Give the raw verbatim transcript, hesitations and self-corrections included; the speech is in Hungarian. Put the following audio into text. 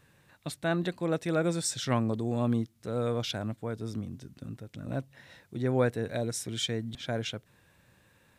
Aztán gyakorlatilag az összes rangadó, amit vasárnap volt, az mind döntetlen lett. Ugye volt először is egy Sári Sepp